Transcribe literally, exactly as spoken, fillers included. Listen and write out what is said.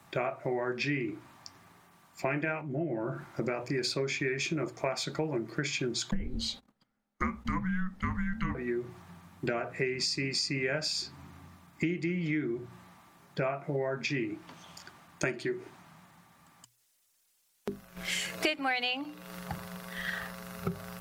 dot org. Find out more about the Association of Classical and Christian Schools at w w w dot a c c s e d u dot org. Thank you. Good morning.